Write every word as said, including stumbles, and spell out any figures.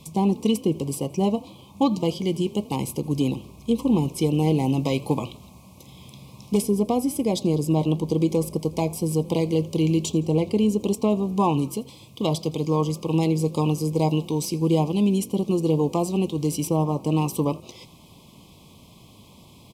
стане триста и петдесет лева от две хиляди и петнадесета година. Информация на Елена Бейкова. Да се запази сегашния размер на потребителската такса за преглед при личните лекари и за престой в болница, това ще предложи с промени в Закона за здравното осигуряване министърът на здравеопазването Десислава Атанасова.